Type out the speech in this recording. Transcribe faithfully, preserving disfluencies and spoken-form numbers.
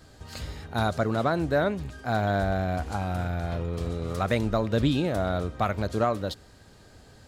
Uh, per una banda, uh, uh, l'avenc del Daví, el Parc Natural de